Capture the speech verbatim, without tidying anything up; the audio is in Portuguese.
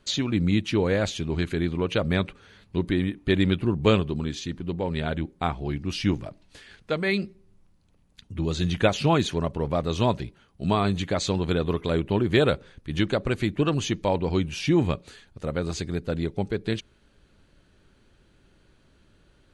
o limite oeste do referido loteamento no perímetro urbano do município do Balneário Arroio do Silva. Também duas indicações foram aprovadas ontem. Uma indicação do vereador Clailton Oliveira pediu que a Prefeitura Municipal do Arroio do Silva, através da Secretaria competente,